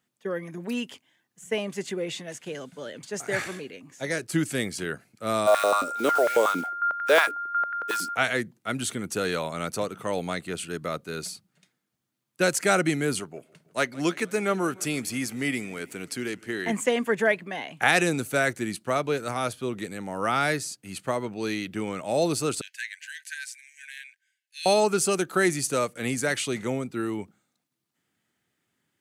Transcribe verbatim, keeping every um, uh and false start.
during the week. Same situation as Caleb Williams, just there for meetings. I got two things here. Uh, number one, that is, I, I, I'm just going to tell y'all, and I talked to Carl and Mike yesterday about this. That's got to be miserable. Like, look at the number of teams he's meeting with in a two-day period. And same for Drake May. Add in the fact that he's probably at the hospital getting M R Is. He's probably doing all this other stuff, taking drug tests in the morning, all this other crazy stuff, and he's actually going through